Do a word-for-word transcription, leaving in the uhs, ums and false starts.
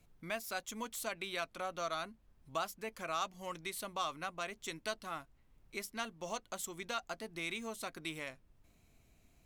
ਮੈਂ ਸੱਚਮੁੱਚ ਸਾਡੀ ਯਾਤਰਾ ਦੌਰਾਨ ਬੱਸ ਦੇ ਖ਼ਰਾਬ ਹੋਣ ਦੀ ਸੰਭਾਵਨਾ ਬਾਰੇ ਚਿੰਤਤ ਹਾਂ। ਇਸ ਨਾਲ ਬਹੁਤ ਅਸੁਵਿਧਾ ਅਤੇ ਦੇਰੀ ਹੋ ਸਕਦੀ ਹੈ।